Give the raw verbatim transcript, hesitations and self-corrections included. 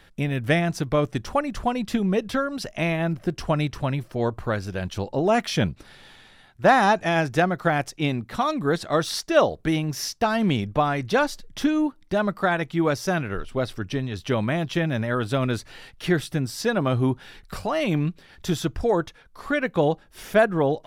in advance of both the twenty twenty-two midterms and the twenty twenty-four presidential election. That as Democrats in Congress are still being stymied by just two Democratic U S senators, West Virginia's Joe Manchin and Arizona's Kyrsten Sinema, who claim to support critical federal